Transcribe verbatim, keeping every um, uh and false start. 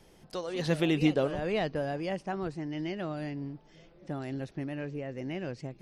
Todavía se felicita, ¿no? Todavía, todavía estamos en enero, en, no, en los primeros días de enero, o sea que